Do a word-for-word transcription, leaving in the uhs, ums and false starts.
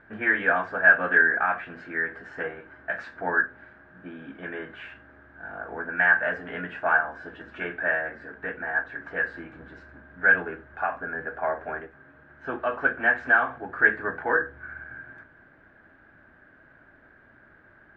Here you also have other options here to say export the image uh, or the map as an image file, such as JPEGs or bitmaps or TIFFs, so you can just readily pop them into PowerPoint. So I'll click Next now. We'll create the report.